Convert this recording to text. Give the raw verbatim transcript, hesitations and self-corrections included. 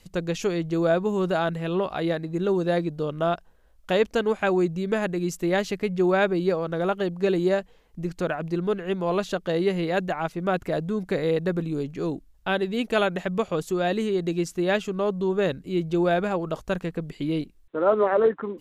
tagasho ee jawaabahooda aan helno ayaan idinla wadaagi doonaa. qaybtan waxaa weydiimaha dhageystayaasha ka jawaabaya oo nagala qaybgalaya Doctor Cabdilmuncim oo la shaqeeya Hay'adda Caafimaadka Adduunka ee W H O. aan idin kala dhexbaxo su'aalihii ee dhageystayaashu noo duubeen iyo jawaabaha uu dhakhtarka ka bixiyay. Salaamu calaykum